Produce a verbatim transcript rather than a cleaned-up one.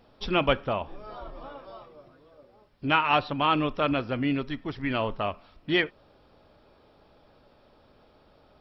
न बचता, ना आसमान होता, ना जमीन होती, कुछ भी ना होता। ये